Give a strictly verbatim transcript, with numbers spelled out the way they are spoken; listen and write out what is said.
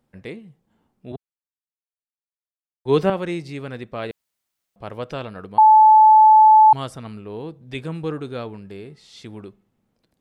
అంటే గోదావరి జీవనదిపాయ పర్వతాల నడుమ సింహాసనంలో దిగంబరుడుగా ఉండే శివుడు.